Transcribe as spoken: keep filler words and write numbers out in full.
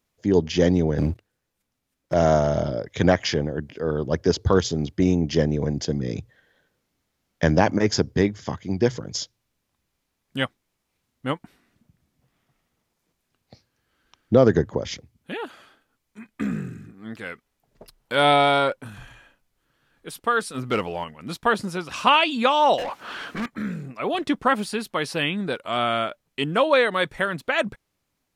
feel genuine uh, connection or or like this person's being genuine to me. And that makes a big fucking difference. Yeah. Yep. Another good question. Yeah. Okay. Uh, this person is a bit of a long one. This person says, "Hi, y'all. I want to preface this by saying that uh, in no way are my parents bad